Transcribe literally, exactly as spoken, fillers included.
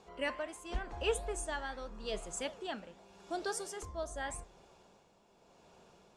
reaparecieron este sábado diez de septiembre junto a sus esposas